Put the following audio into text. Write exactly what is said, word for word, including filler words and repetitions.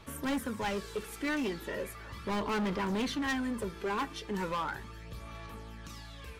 slice-of-life experiences while on the Dalmatian islands of Brač and Hvar.